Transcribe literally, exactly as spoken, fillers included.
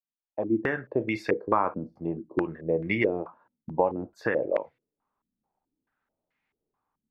Evidente vi sekvadas nin kun nenia bona celo.